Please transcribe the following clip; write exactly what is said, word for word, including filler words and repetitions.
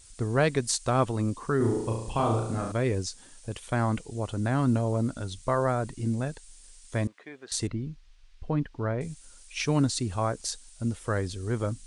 The ragged, starveling crew of pilot Narvaez had found what are now known as Burrard Inlet, Vancouver City, Point Grey, Shaughnessy Heights, and the Fraser River.